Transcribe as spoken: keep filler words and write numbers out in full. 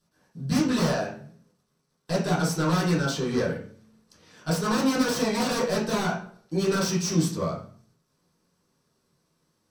Библия – это основание нашей веры. Основание нашей веры – это не наши чувства.